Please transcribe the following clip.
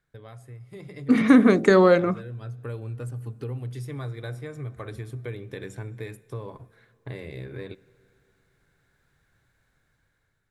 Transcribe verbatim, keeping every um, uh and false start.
de base Qué para bueno. hacer más preguntas a futuro. Muchísimas gracias. Me pareció súper interesante esto eh, del